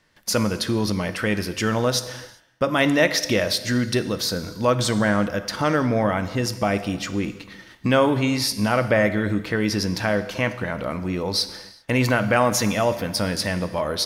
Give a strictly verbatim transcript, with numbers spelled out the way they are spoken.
some of the tools of my trade as a journalist. But my next guest, Drew Ditlevson, lugs around a ton or more on his bike each week. No, he's not a bagger who carries his entire campground on wheels, and he's not balancing elephants on his handlebars.